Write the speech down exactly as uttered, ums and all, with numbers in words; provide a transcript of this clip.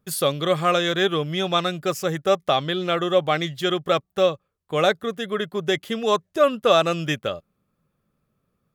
ସଂଗ୍ରହାଳୟରେ ରୋମୀୟମାନଙ୍କ ସହିତ ତାମିଲନାଡୁର ବାଣିଜ୍ୟରୁ ପ୍ରାପ୍ତ କଳାକୃତିଗୁଡ଼ିକୁ ଦେଖି ମୁଁ ଅତ୍ୟନ୍ତ ଆନନ୍ଦିତ।